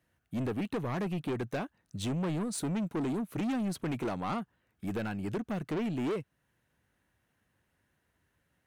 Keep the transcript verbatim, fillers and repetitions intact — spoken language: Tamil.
இந்த வீட்டை வாடகைக்கு எடுத்தா ஜிம்மையும் ஸ்விம்மிங் பூலையும் ஃப்ரீயா யூஸ் பண்ணிக்கலாமா? இத நான் எதிர்பார்க்கவே இல்லையே.